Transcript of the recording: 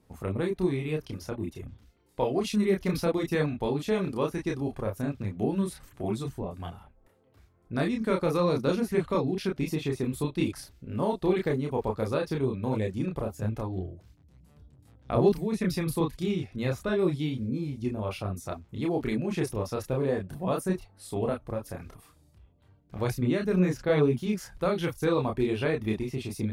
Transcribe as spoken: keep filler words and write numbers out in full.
по фреймрейту и редким событиям. По очень редким событиям получаем двадцатидвухпроцентный бонус в пользу флагмана. Новинка оказалась даже слегка лучше тысяча семьсот икс, но только не по показателю ноль целых одна десятая процента лоу. А вот восемь тысяч семьсот кей не оставил ей ни единого шанса, его преимущество составляет двадцать-сорок процентов. Восьмиядерный Skylake X также в целом опережает две тысячи семьсот